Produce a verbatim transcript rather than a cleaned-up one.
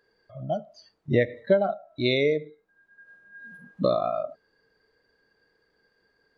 ఎక్కడ ఏ